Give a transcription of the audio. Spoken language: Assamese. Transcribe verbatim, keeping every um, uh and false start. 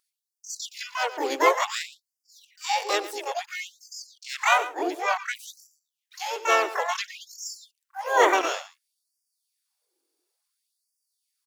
এবাৰ পঢ়িবৰ বাবে এ এম চি কমিটি এবাৰ বহি যোৱা কেইবাৰ সলনি কোনো অহা নাই।